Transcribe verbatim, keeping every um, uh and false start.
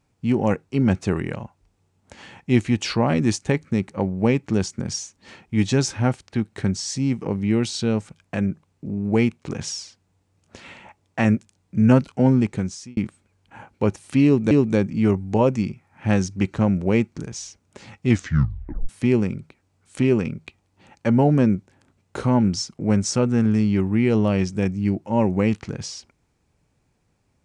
you are immaterial. If you try this technique of weightlessness, you just have to conceive of yourself and weightless. And not only conceive, but feel that, feel that your body has become weightless. If you feeling, feeling, a moment comes when suddenly you realize that you are weightless.